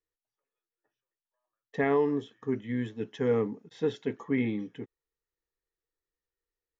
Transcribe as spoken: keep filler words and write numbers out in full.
Towns could use the term "sister queen" to